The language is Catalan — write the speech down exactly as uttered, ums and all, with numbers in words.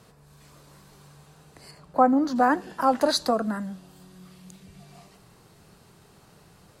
Quan uns van, altres tornen.